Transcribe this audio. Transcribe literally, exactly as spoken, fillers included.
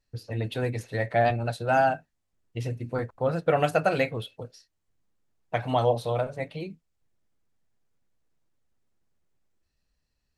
pues, el hecho de que estoy acá en una ciudad y ese tipo de cosas, pero no está tan lejos, pues. Está como a dos horas de aquí.